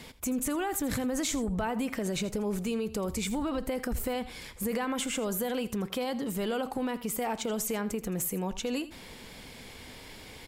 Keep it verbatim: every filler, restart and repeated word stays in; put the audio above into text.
תמצאו לעצמכם איזשהו בדי כזה שאתם עובדים איתו, תשבו בבתי קפה, זה גם משהו שעוזר להתמקד ולא לקום מהכיסא עד שלא סיימתי את המשימות שלי.